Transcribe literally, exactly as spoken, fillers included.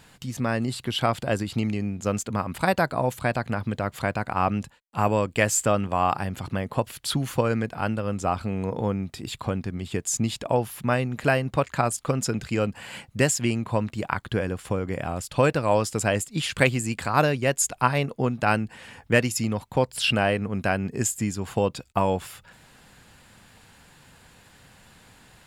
diesmal nicht geschafft. Also ich nehme den sonst immer am Freitag auf, Freitagnachmittag, Freitagabend. Aber gestern war einfach mein Kopf zu voll mit anderen Sachen und ich konnte mich jetzt nicht auf meinen kleinen Podcast konzentrieren. Deswegen kommt die aktuelle Folge erst heute raus. Das heißt, ich spreche sie gerade jetzt ein und dann werde ich sie noch kurz schneiden und dann ist sie sofort auf